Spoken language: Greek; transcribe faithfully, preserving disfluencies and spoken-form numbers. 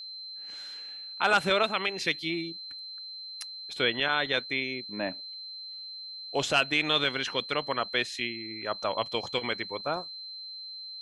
Αλλά θεωρώ θα μείνεις εκεί στο εννιά, γιατί ναι. Ο Σαντίνο δεν βρίσκω τρόπο να πέσει από, τα, από το οκτώ με τίποτα.